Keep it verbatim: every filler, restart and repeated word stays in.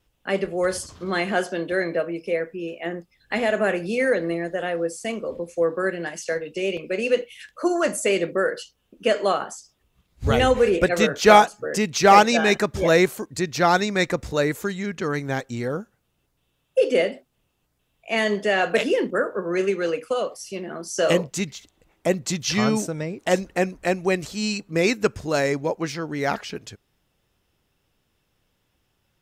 I divorced my husband during W K R P, and I had about a year in there that I was single before Bert and I started dating. But even who would say to Bert, get lost? Right. Nobody but ever did John did Johnny like make a play yeah. for did Johnny make a play for you during that year? He did. And uh, but he and Bert were really, really close, you know. So and did and did you consummate? and and and when he made the play, what was your reaction to it?